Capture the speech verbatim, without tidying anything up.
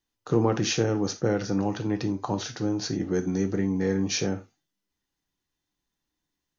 Cromartyshire was paired as an alternating constituency with neighbouring Nairnshire.